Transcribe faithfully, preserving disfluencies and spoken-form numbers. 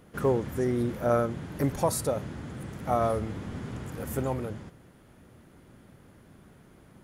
called the um, imposter um, phenomenon.